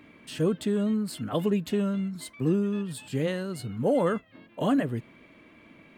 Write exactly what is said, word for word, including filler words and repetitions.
show tunes, novelty tunes, blues, jazz, and more on everything.